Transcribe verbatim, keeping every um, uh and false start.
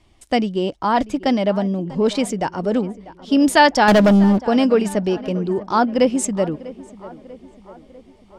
ಸ್ತರಿಗೆ ಆರ್ಥಿಕ ನೆರವನ್ನು ಘೋಷಿಸಿದ ಅವರು ಹಿಂಸಾಚಾರವನ್ನು ಕೊನೆಗೊಳಿಸಬೇಕೆಂದು ಆಗ್ರಹಿಸಿದರು.